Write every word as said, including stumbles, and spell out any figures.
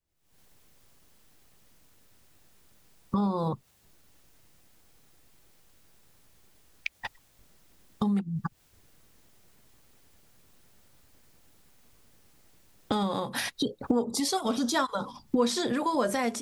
嗯，我明白。嗯嗯，就我其实我是这样的，我是如果我在